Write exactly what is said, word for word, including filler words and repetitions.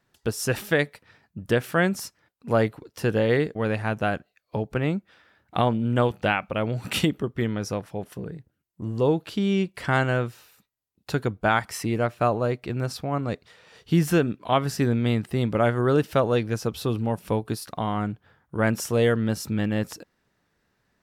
specific difference, like today where they had that opening, I'll note that, but I won't keep repeating myself, hopefully. Loki kind of took a back seat, I felt like, in this one. Like, he's the obviously the main theme, but I really felt like this episode was more focused on Renslayer, Miss Minutes.